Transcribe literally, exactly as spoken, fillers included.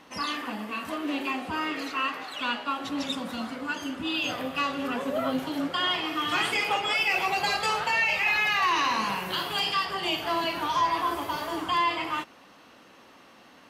สร้างก่อนนะคะผู้อำนวยการสร้างนะคะจากกองทุนส่งเสริมสุขภาพพื้นที่องค์การบริหารส่วนตำบลตูมใต้นะคะขอเสียงปรบมือกับอบต.ตูมใต้ค่ะอำนวยการผลิตโดยผอ.รพสต.ตูมใต้นะคะ